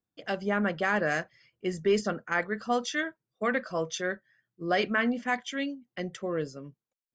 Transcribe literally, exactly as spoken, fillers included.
of Yamagata is based on agriculture, horticulture, light manufacturing, and tourism.